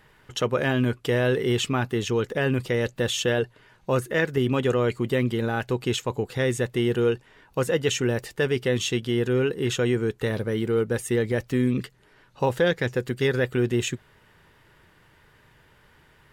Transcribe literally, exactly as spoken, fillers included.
Csaba elnökkel és Máté Zsolt elnökhelyettessel az erdélyi magyar ajkú gyengénlátók és vakok helyzetéről, az egyesület tevékenységéről és a jövő terveiről beszélgetünk. Ha felkeltettük érdeklődésük,